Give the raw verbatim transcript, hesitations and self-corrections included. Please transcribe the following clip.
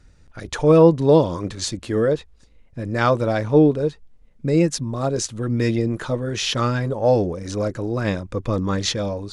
I toiled long to secure it, and now that I hold it, may its modest vermilion cover shine always like a lamp upon my shelves.